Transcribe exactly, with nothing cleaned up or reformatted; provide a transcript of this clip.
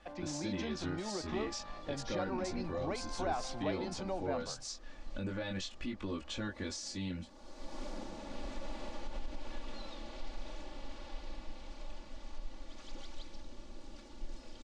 The city is Earth City, its gardens and groves, its fields and forests, and the vanished people of Turkus seemed